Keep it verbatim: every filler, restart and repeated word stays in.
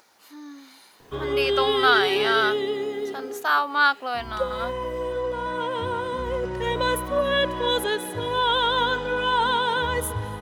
มันดีตรงไหนอ่ะฉันเศร้ามากเลยนะ